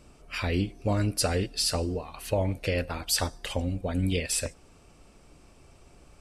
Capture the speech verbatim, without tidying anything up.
喺灣仔秀華坊嘅垃圾桶搵野食